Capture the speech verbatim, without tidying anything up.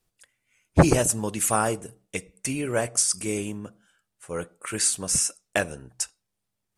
He has modified a T-Rex game for a Christmas event.